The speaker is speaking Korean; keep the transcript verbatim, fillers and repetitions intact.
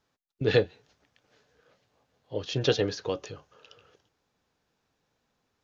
네. 어, 진짜 재밌을 것 같아요.